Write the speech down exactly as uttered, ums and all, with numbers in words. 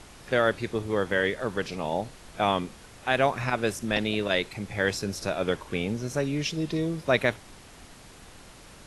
there are people who are very original. Um, I don't have as many like comparisons to other queens as I usually do. Like I've